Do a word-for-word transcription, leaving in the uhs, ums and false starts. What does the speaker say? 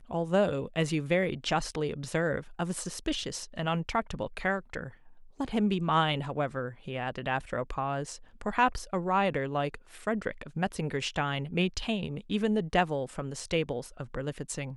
Although, as you very justly observe, of a suspicious and untractable character. Let him be mine, however, he added after a pause. Perhaps a rider like Frederick of Metzingerstein may tame even the devil from the stables of Berlifitzing.